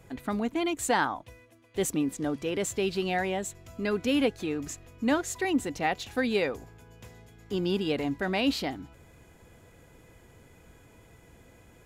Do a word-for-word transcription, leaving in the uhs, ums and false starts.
and from within Excel. This means no data staging areas, no data cubes, no strings attached for you. Immediate information.